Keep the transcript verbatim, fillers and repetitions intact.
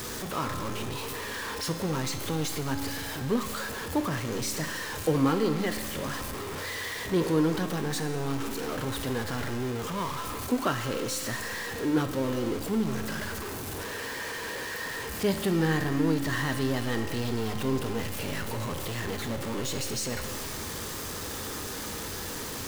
arvonimi. Sukulaiset toistivat Block, kuka heistä, Omalin herttua. Niin kuin on tapana sanoa ruhtinatar Murat, kuka heistä, Napolin kuningatar. Tietty määrä muita häviävän pieniä tuntomerkkejä kohotti hänet lopullisesti serkkuun.